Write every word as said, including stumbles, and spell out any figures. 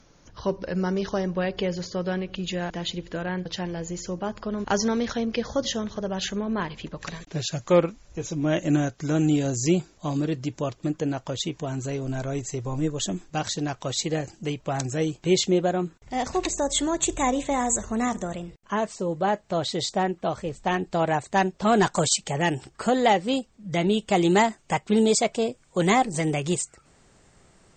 خب ما میخوایم با یکی از استادانی که اینجا تشریف دارند چند لحظه صحبت کنم. از اونا میخوایم که خودشان خود بر شما معرفی بکنن. تشکر. اسم عنایت الله نیازی، آمر دیپارتمنت نقاشی پوهنځی هنرهای زیبا می باشم. بخش نقاشی را در پوهنځی پیش میبرم. خب استاد شما چی تعریف از هنر دارین؟ از صحبت تا شستن تا خیستن تا رفتن تا نقاشی کردن، کل از دمی کلمه تکمیل میشه که هنر زندگی است.